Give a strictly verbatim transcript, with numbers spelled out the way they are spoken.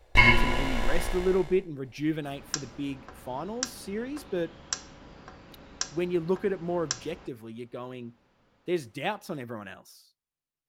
and can maybe rest a little bit and rejuvenate for the big finals series. But when you look at it more objectively, you're going, there's doubts on everyone else.